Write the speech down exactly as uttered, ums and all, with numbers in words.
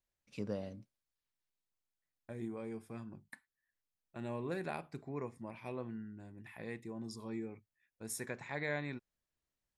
كده يعني. ايوه ايوه فاهمك. انا والله لعبت كورة في مرحلة من من حياتي وانا صغير، بس كانت حاجة يعني